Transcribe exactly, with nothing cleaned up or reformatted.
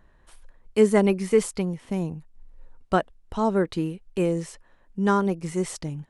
is an existing thing, but poverty is non-existing.